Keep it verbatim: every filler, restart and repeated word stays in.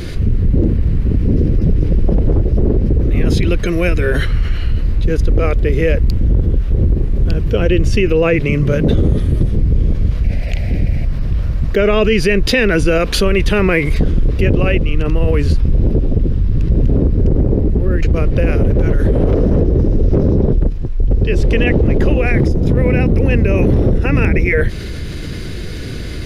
Nasty looking weather. Just about to hit. I, I didn't see the lightning, but got all these antennas up, so anytime I get lightning, I'm always worried about that. I better disconnect my coax and throw it out the window. I'm out of here.